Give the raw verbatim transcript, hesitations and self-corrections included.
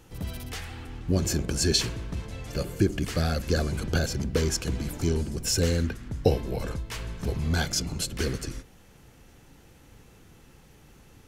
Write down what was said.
Once in position, the fifty-five gallon capacity base can be filled with sand or water for maximum stability.